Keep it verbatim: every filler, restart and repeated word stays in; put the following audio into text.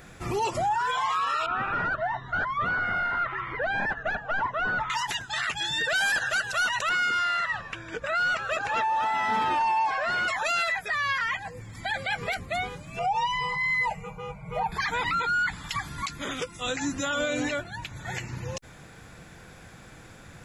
Aziz